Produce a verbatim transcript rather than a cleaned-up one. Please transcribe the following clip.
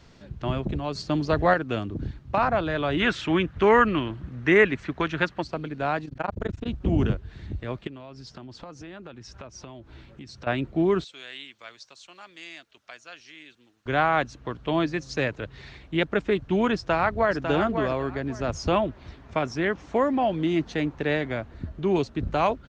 Então é o que nós estamos aguardando. Paralelo a isso, o entorno dele ficou de responsabilidade da prefeitura. É o que nós estamos fazendo, a licitação está em curso, e aí vai o estacionamento, paisagismo, grades, portões, etcétera. E a prefeitura está aguardando, está aguardando a organização fazer formalmente a entrega do hospital